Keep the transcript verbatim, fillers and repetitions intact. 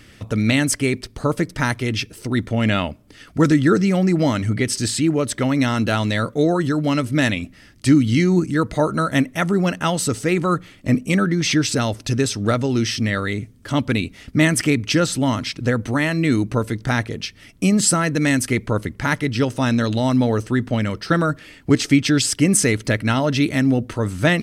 The Manscaped Perfect Package three point oh. Whether you're the only one who gets to see what's going on down there or you're one of many, do you, your partner, and everyone else a favor and introduce yourself to this revolutionary company. Manscaped just launched their brand new Perfect Package. Inside the Manscaped Perfect Package, you'll find their Lawnmower three point oh trimmer, which features skin-safe technology and will prevent